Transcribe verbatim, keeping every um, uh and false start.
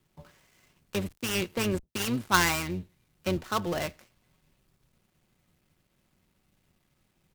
if the things seem fine in public,